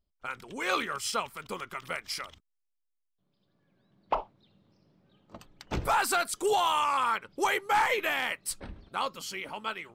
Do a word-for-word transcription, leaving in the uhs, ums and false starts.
and will yourself into the convention. Peasant Squad! We made it! Now to see how many